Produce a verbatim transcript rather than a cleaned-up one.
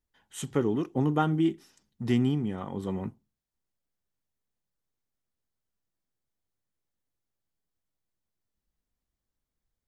Süper olur. Onu ben bir deneyeyim ya o zaman.